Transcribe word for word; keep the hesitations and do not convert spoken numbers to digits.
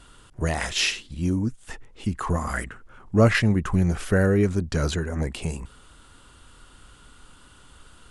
"Rash youth," he cried, rushing between the fairy of the desert and the king.